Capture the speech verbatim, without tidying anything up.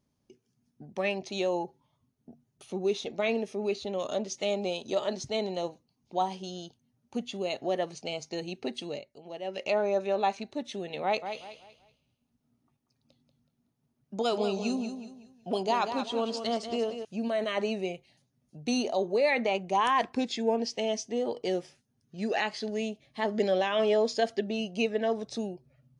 bring to your fruition, bring to fruition or understanding, your understanding of why he put you at whatever standstill he put you at, in whatever area of your life he put you in it, right? Right, right, right, right. But when, when you, you, when God, when God put you on a standstill, standstill, you might not even be aware that God put you on a standstill if you actually have been allowing yourself to be given over to